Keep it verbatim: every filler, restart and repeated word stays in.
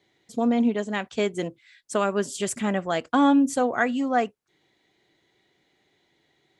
woman who doesn't have kids. And so I was just kind of like, um, so are you like